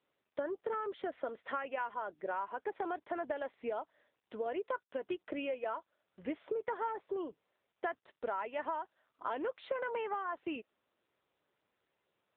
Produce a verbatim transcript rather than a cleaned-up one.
तन्त्रांशसंस्थायाः ग्राहकसमर्थनदलस्य त्वरितप्रतिक्रियया विस्मितः अस्मि। तत् प्रायः अनुक्षणमेव आसीत्।